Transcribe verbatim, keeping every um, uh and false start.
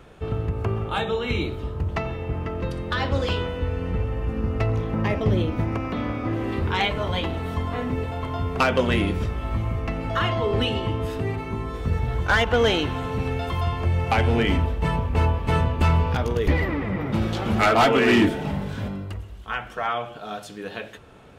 I believe. I believe. I believe. I believe. I believe. I believe. I believe. I believe. I believe. I believe. I'm proud uh, to be the head coach.